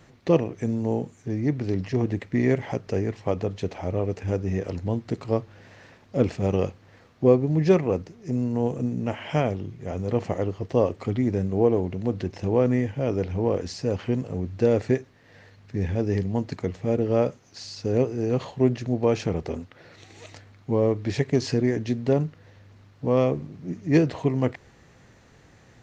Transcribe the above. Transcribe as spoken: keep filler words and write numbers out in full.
اضطر إنه يبذل جهد كبير حتى يرفع درجة حرارة هذه المنطقة الفارغة. وبمجرد إنه النحال يعني رفع الغطاء قليلا ولو لمدة ثواني، هذا الهواء الساخن أو الدافئ في هذه المنطقة الفارغة سيخرج مباشرة وبشكل سريع جدا ويدخل مكان